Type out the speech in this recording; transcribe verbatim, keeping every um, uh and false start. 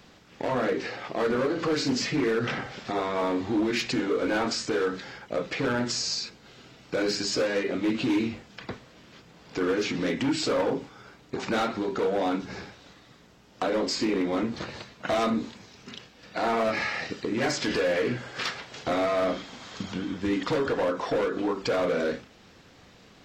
All right. Are there other persons here um, who wish to announce their appearance? That is to say, amici. If there is, you may do so. If not, we'll go on. I don't see anyone. Um, uh, yesterday, uh, the clerk of our court worked out a